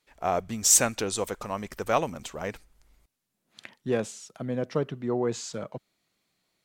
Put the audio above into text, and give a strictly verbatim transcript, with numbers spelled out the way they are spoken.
uh, being centers of economic development, right? Yes, I mean, I try to be always uh,